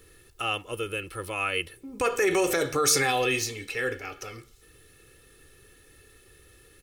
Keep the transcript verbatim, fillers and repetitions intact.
um, other than provide. But they both had personalities and you cared about them.